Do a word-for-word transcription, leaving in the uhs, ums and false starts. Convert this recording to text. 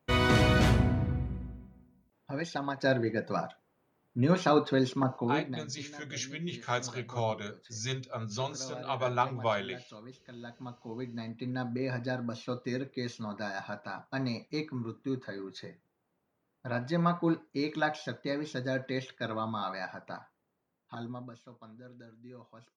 હવે સમાચાર વિગતવાર. New South Wales eignen sich für Geschwindigkeitsrekorde, sind ansonsten aber langweilig. ચોવીસ કલાકમાં કોવિડ નાઇન્ટીન ના બે હજાર બસો તેર કેસ નોંધાયા હતા અને એક મૃત્યુ થયું છે. રાજ્યમાં કુલ એક લાખ સત્યાવીસ હજાર ટેસ્ટ કરવામાં આવ્યા હતા. હાલમાં બસો પંદર દર્દીઓ હોસ્પિટલ